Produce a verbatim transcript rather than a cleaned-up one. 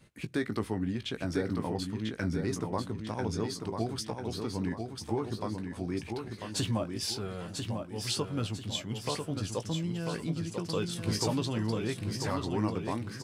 Je tekent een formuliertje en zij doen alles voor je. En de meeste banken betalen zelfs de overstapkosten van uw vorige bank volledig terug. Zeg maar, is uh, zeg maar, overstappen met zo'n pensioenspaarfonds, is dat dan niet uh, ingewikkeld? Dat is toch iets anders dan gewoon een rekening? Ga gewoon naar de bank.